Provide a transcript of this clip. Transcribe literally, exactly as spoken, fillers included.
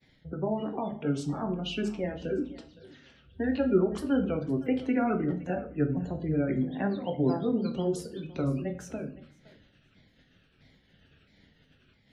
Bevara arter som annars riskerar att dö ut. Nu kan du också bidra till vårt viktiga arbete genom att tatuera in en av våra hundratals utdöende växter.